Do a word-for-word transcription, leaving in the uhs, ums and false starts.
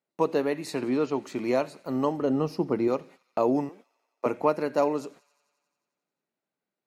Pot haver-hi servidors auxiliars en nombre no superior a un per quatre taules